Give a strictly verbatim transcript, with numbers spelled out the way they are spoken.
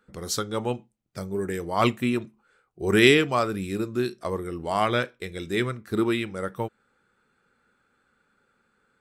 பிரசங்கமும் தங்களுடைய வாழ்க்கையும் ஒரே மாதிரி இருந்து அவர்கள் வாழ எங்கள் தேவன் கிருபையும் இரக்கம்